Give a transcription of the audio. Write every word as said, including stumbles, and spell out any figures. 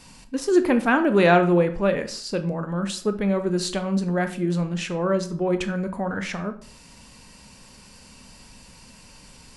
"This is a confoundedly out-of-the-way place," said Mortimer, slipping over the stones and refuse on the shore as the boy turned the corner sharp.